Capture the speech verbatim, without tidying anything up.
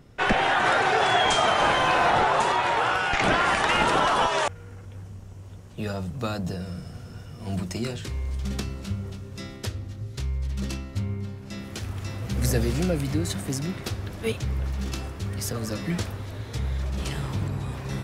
You have bad uh, embouteillage. Vous avez vu ma vidéo sur Facebook? Oui. Et ça vous a plu?